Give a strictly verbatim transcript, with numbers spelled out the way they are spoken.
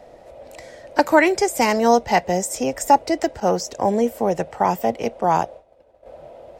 According to Samuel Pepys, he accepted the post only for the profit it brought.